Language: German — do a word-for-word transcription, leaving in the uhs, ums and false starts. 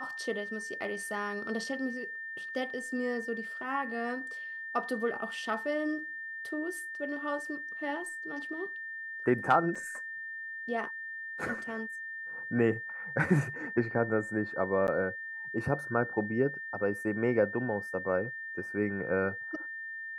auch chillig, muss ich ehrlich sagen. Und da stellt, mich, stellt es mir so die Frage, ob du wohl auch Shufflen tust, wenn du Haus hörst manchmal? Den Tanz? Ja, den Tanz. Nee, ich kann das nicht, aber äh, ich habe es mal probiert, aber ich sehe mega dumm aus dabei. Deswegen äh,